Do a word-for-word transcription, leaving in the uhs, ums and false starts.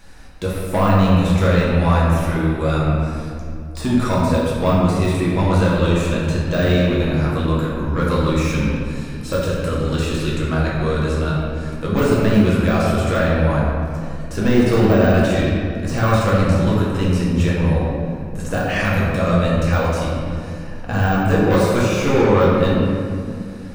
defining Australian wine through um, two concepts. One was history, one was evolution, and today we're going to have a look at revolution. Such a deliciously dramatic word, isn't it? But what does it mean with regards to Australian wine? To me, it's all about attitude. It's how Australians look at things in general. It's that have-a-go mentality. Um, there was for sure, and